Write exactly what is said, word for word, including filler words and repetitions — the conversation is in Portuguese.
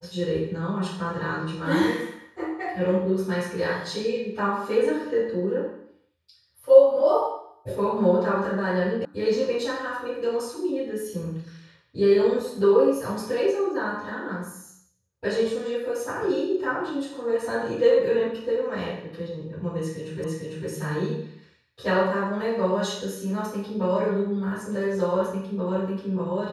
direito não, acho quadrado demais. Quero um curso mais criativo e tal, fez arquitetura. Formou? Formou, estava trabalhando, e aí de repente a Rafa meio que deu uma sumida, assim. E aí uns dois, há uns três anos atrás, a gente um dia foi sair e tal, a gente conversando, e teve, eu lembro que teve uma época, que a gente, uma vez que a gente foi, que a gente foi sair, que ela tava um negócio, tipo assim, nossa, tem que ir embora, eu durmo no máximo dez horas, tem que ir embora, tem que ir embora.